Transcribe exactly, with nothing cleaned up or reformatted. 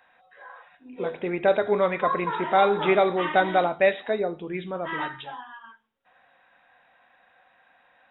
L'activitat econòmica principal gira al voltant de la pesca i el turisme de platja.